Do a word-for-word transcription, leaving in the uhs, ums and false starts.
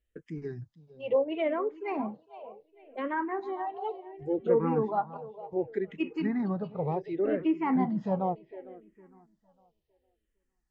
करती है। हीरोइन है ना उसमें, क्या नाम है उस हीरोइन का? वो जो भी प्रभास। होगा। वो कृति कृति नहीं नहीं, वो तो प्रभास हीरो है, कृति सेनन। कृति सेनन।